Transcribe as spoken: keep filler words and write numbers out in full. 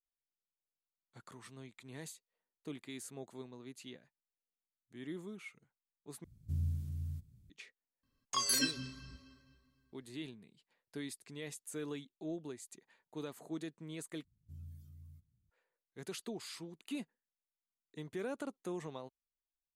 «Окружной князь?» — только и смог вымолвить я. «Бери выше. Усмех. Удельный. Удельный, то есть князь целой области, куда входят несколько... Это что, шутки?» Император тоже молчал.